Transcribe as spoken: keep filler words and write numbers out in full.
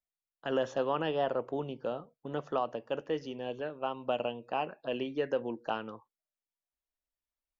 A la Segona Guerra Púnica, una flota cartaginesa va embarrancar a l'illa de Vulcano.